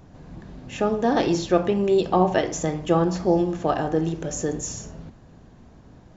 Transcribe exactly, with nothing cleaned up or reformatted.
Shawnda IS dropping Me off At Saint John's Home For Elderly Persons